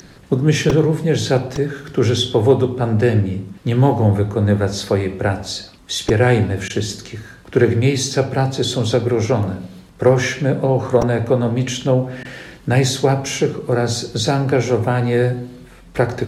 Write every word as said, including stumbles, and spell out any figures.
Módlmy się również za tych, którzy z powodu pandemii nie mogą wykonywać swojej pracy. Wspierajmy wszystkich, których miejsca pracy są zagrożone. Prośmy o ochronę ekonomiczną najsłabszych oraz zaangażowanie w praktykowanie